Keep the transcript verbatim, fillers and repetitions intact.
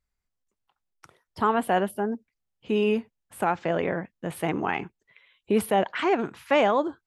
Thomas Edison, he saw failure the same way. He said, I haven't failed.